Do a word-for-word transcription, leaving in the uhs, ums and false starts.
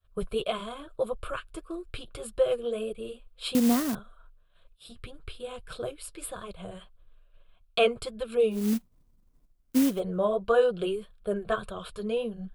with the air of a practical Petersburg lady, she now, keeping Pierre close beside her, entered the room even more boldly than that afternoon.